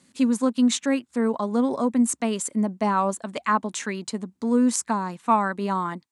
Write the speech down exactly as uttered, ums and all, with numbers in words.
He was looking straight through a little open space in the boughs of the apple tree to the blue sky far beyond.